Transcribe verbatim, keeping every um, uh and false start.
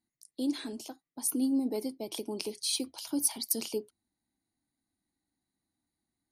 Энэ хандлага бас нийгмийн бодит байдлыг үнэлэх жишиг болох үс харьцууллыг